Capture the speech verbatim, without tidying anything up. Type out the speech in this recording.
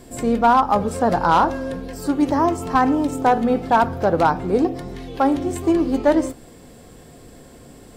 सेवा, अवसर आ सुविधा स्थानीय स्तर में प्राप्त करबाक लेल पैंतीस दिन भीतर